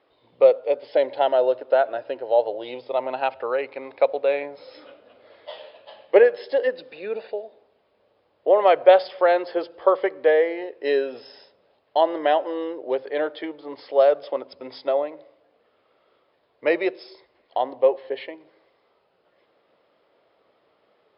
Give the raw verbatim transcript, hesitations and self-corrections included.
But at the same time, I look at that and I think of all the leaves that I'm going to have to rake in a couple days. But it's still, it's beautiful. One of my best friends, his perfect day is on the mountain with inner tubes and sleds when it's been snowing. Maybe it's on the boat fishing.